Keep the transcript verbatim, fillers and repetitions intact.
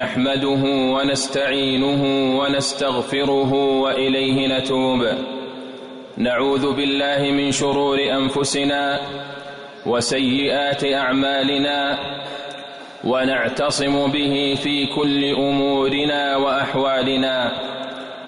نحمده ونستعينه ونستغفره وإليه نتوب. نعوذ بالله من شرور أنفسنا وسيئات أعمالنا، ونعتصم به في كل أمورنا وأحوالنا،